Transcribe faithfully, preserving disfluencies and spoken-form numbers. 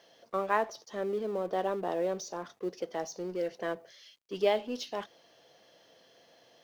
آنقدر تنبیه مادرم برایم سخت بود که تصمیم گرفتم دیگر هیچ وقت